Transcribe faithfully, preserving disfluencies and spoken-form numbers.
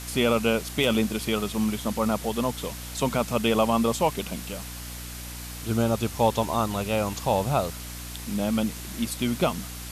spelintresserade som lyssnar på den här podden också. Som kan ta del av andra saker, tänker jag. Du menar att vi pratar om andra grejer än trav här? Nej, men i stugan.